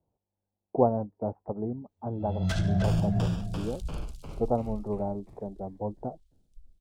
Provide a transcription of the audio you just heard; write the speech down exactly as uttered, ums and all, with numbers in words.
Quan ens establim en l'agressivitat d'aquests dies, tot el món rural que ens envolta